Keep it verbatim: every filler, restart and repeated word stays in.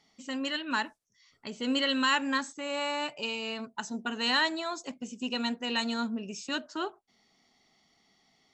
se mira el mar. Ahí se mira el mar nace eh, hace un par de años, específicamente el año dos mil dieciocho.